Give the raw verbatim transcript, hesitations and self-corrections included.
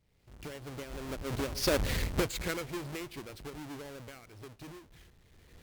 driving down and the whole deal. So that's kind of his nature. That's what he was all about. Is it didn't